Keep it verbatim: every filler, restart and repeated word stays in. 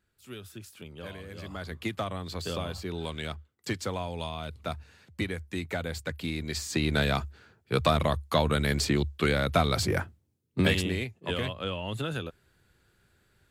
Real Six String, joo. Eli joo. ensimmäisen kitaransa joo. sai silloin ja sitten se laulaa, että pidettiin kädestä kiinni siinä ja jotain rakkauden ensijuttuja ja tällaisia. Niin. Eiks niin? Okay. Joo, joo, on siinä siellä.